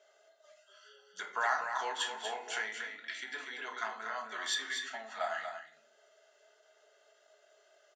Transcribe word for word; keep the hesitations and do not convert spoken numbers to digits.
The prank calls involved tracing a hidden video camera on the receiving phone line.